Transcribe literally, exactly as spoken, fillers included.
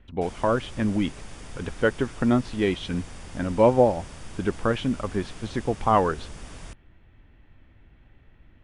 is both harsh and weak, a defective pronunciation, and above all, the depression of his physical powers.